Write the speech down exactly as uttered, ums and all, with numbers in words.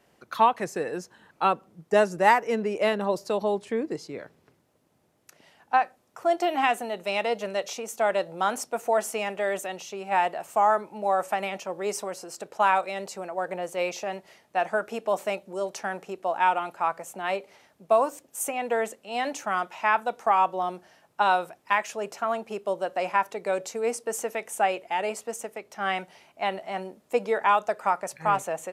caucuses. Uh, does that in the end hold, still hold true this year? Uh, Clinton has an advantage in that she started months before Sanders, and she had far more financial resources to plow into an organization that her people think will turn people out on caucus night. Both Sanders and Trump have the problem of actually telling people that they have to go to a specific site at a specific time and, and figure out the caucus process.